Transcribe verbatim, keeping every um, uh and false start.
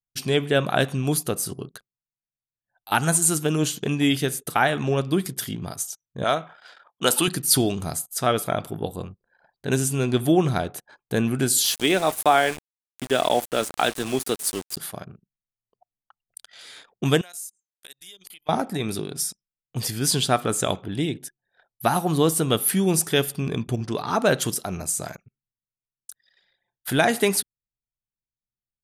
schnell wieder im alten Muster zurück. Anders ist es, wenn du, wenn du dich jetzt drei Monate durchgetrieben hast, ja, und das durchgezogen hast, zwei bis drei Mal pro Woche, dann ist es eine Gewohnheit. Dann würde es schwerer fallen, wieder auf das alte Muster zurückzufallen. Und wenn das bei dir im Privatleben so ist, und die Wissenschaft hat das ja auch belegt, warum soll es denn bei Führungskräften im Punkto Arbeitsschutz anders sein? Vielleicht denkst du,